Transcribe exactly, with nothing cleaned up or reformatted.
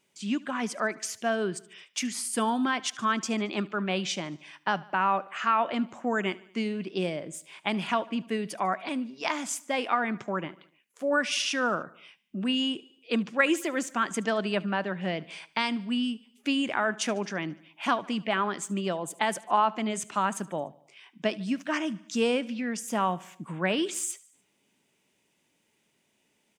You guys are exposed to so much content and information about how important food is and healthy foods are. And yes, they are important, for sure. We embrace the responsibility of motherhood, and we feed our children healthy, balanced meals as often as possible. But you've got to give yourself grace